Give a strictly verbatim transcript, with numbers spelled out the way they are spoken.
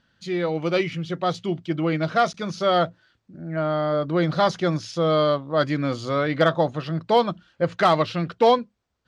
О выдающемся поступке Дуэйна Хаскинса. Дуэйн Хаскинс, один из игроков Вашингтона, эф ка Вашингтон,